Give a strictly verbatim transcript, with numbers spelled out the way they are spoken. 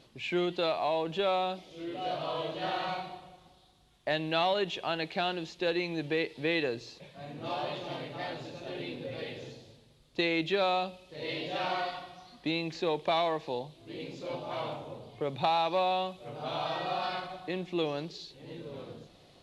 Shruta Auja, and knowledge on account of studying the Vedas. And knowledge on account of studying the Vedas. Teja, Teja, being so powerful. Being so powerful. Prabhava, Prabhava, influence. Influence.